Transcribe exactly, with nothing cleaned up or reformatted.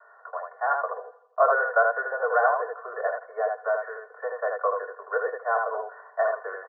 Coin Capital. Other investors in the round include F T X Ventures, FinTech-focused Ribbit Capital, and their